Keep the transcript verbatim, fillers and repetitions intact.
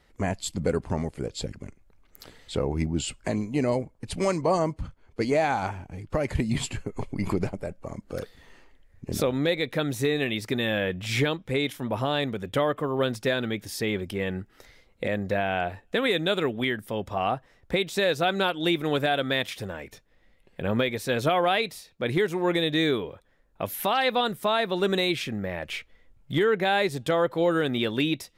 Matt's the better promo for that segment. So he was, and you know, it's one bump, but yeah, he probably could have used a week without that bump. But you know. So Mega comes in and he's gonna jump Page from behind, but the Dark Order runs down to make the save again. And uh, then we had another weird faux pas. Page says, "I'm not leaving without a match tonight." And Omega says, "All right, but here's what we're gonna do: a five-on-five elimination match. Your guys, the Dark Order and the Elite,